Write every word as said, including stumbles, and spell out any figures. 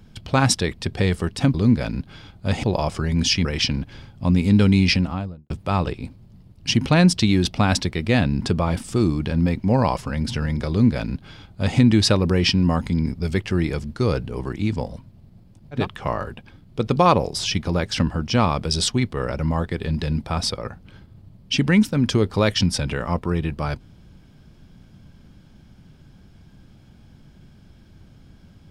plastic to pay for Tempelungan, a hill offerings she ration on the Indonesian island of Bali. She plans to use plastic again to buy food and make more offerings during Galungan, a Hindu celebration marking the victory of good over evil. Credit card, but the bottles she collects from her job as a sweeper at a market in Denpasar. She brings them to a collection center operated by